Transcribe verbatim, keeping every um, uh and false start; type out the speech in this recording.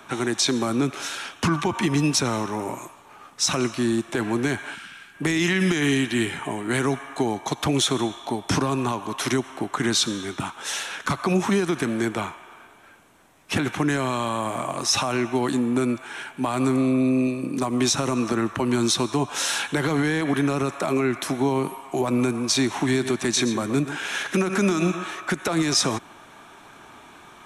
그랬지만은 불법 이민자로 살기 때문에 매일매일이 외롭고 고통스럽고 불안하고 두렵고 그랬습니다. 가끔 후회도 됩니다. 캘리포니아 살고 있는 많은 남미 사람들을 보면서도 내가 왜 우리나라 땅을 두고 왔는지 후회도 되지만은, 그러나 그는 그 땅에서